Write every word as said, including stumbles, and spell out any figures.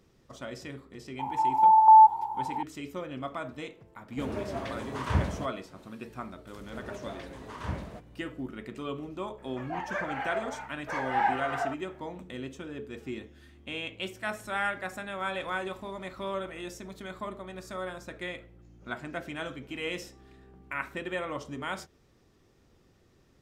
O sea, ese, ese gameplay se hizo, ese clip se hizo en el mapa de avión, ese mapa de aviones casuales, actualmente estándar, pero bueno, era casuales. ¿Qué ocurre? Que todo el mundo, o muchos comentarios, han hecho viral ese vídeo con el hecho de decir eh, es casual, casual no vale, oh, yo juego mejor, yo sé mucho mejor con menos horas, no sé qué. La gente al final lo que quiere es hacer ver a los demás